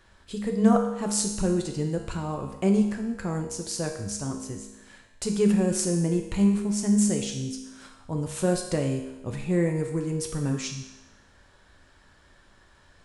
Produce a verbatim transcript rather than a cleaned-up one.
He could not have supposed it in the power of any concurrence of circumstances to give her so many painful sensations on the first day of hearing of William's promotion.